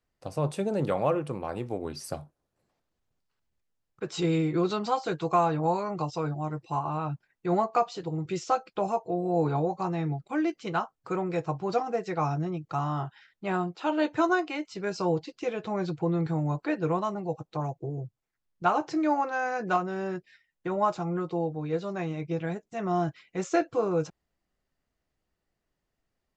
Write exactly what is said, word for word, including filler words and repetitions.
나서 최근엔 영화를 좀 많이 보고 있어. 그치. 요즘 사실 누가 영화관 가서 영화를 봐. 영화값이 너무 비싸기도 하고, 영화관의 뭐 퀄리티나 그런 게 다 보장되지가 않으니까, 그냥 차라리 편하게 집에서 오티티를 통해서 보는 경우가 꽤 늘어나는 것 같더라고. 나 같은 경우는 나는 영화 장르도 뭐 예전에 얘기를 했지만 에스에프